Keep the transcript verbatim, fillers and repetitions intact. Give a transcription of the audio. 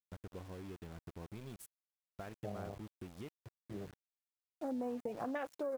بهایی یا دیانت بابی نیست، بلکه مربوط به یک Amazing. On that story